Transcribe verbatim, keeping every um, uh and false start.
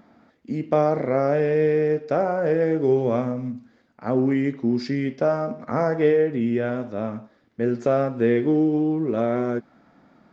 Iparra eta egoan, hau ikusita ageria da, beltza degulak.